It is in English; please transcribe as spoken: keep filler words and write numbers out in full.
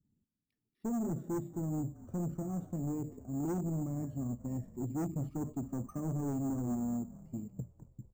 Similar system contrasting with a leading marginal theft is reconstructed for proto-Indo-European.